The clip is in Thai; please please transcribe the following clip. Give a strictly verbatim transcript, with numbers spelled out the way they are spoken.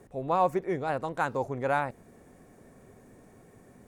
ผมว่าออฟฟิศอื่นก็อาจจะต้องการตัวคุณก็ได้